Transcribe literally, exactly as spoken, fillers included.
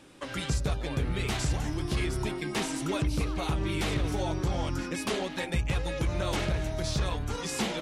Beat stuck in the mix with kids thinking this is what hip hop is. Far gone, it's more than they ever would know. For sure, you see the